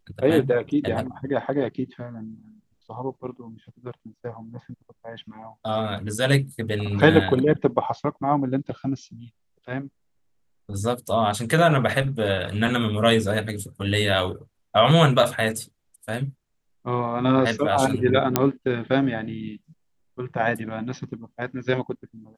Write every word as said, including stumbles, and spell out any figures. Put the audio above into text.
انت ايوه فاهم ده اكيد يا عم، يعني. حاجه حاجه اكيد فعلا. صحابك برضو مش هتقدر تنساهم، ناس انت كنت عايش معاهم. اه لذلك بن تخيل الكليه بتبقى حصرك معاهم اللي انت الخمس سنين، فاهم. بالظبط اه، عشان كده انا بحب ان انا ميمورايز اي حاجه في الكليه، او او عموما بقى في حياتي، فاهم. اه انا بحب الصراحه عندي، عشان لا انا قلت فاهم يعني، قلت عادي بقى الناس هتبقى في حياتنا زي ما كنت في المدرسه.